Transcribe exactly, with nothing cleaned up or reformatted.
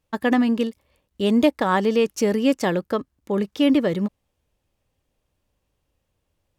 ക്കണമെങ്കിൽ എൻറെ കാലിലെ ചെറിയ ചളുക്കം പൊളിക്കേണ്ടി വരുമോ?